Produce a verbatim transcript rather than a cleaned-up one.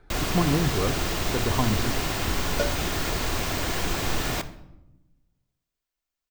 It's my own work, said the hunter.